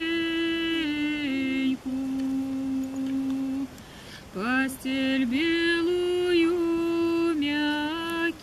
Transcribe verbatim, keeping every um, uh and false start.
постель белую.